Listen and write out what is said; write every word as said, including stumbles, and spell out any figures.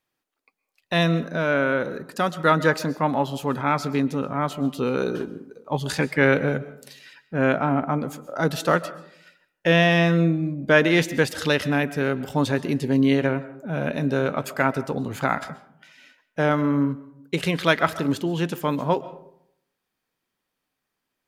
En uh, Ketanji Brown Jackson kwam als een soort hazenwind, hazehond, uh, als een gekke uh, uh, aan, uit de start. En bij de eerste beste gelegenheid uh, begon zij te interveneren uh, en de advocaten te ondervragen. Um, ik ging gelijk achter in mijn stoel zitten van, ho,